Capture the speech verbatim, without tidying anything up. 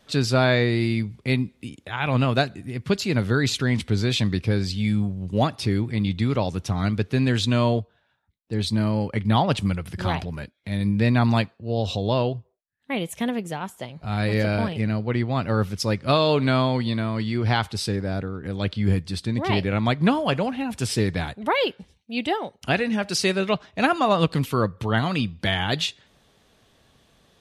As I, and I don't know, that it puts you in a very strange position because you want to, and you do it all the time, but then there's no, there's no acknowledgement of the compliment. Right. And then I'm like, well, hello. Right. It's kind of exhausting. I, uh, you know, what do you want? Or if it's like, oh no, you know, you have to say that, or like you had just indicated, right. I'm like, no, I don't have to say that. Right. You don't. I didn't have to say that at all. And I'm not looking for a brownie badge.